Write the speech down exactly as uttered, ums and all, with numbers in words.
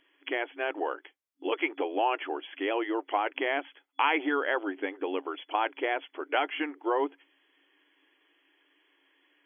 Podcast Network. Looking to launch or scale your podcast? I Hear Everything delivers podcast production, growth,